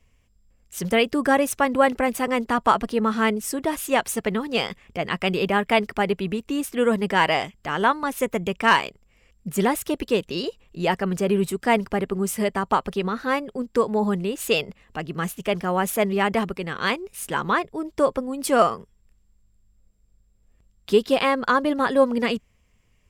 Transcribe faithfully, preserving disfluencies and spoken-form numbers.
Sementara itu, garis panduan perancangan tapak perkhemahan sudah siap sepenuhnya dan akan diedarkan kepada P B T seluruh negara dalam masa terdekat. Jelas K P K T, ia akan menjadi rujukan kepada pengusaha tapak perkhemahan untuk mohon lesen bagi memastikan kawasan riadah berkenaan selamat untuk pengunjung. K K M ambil maklum mengenai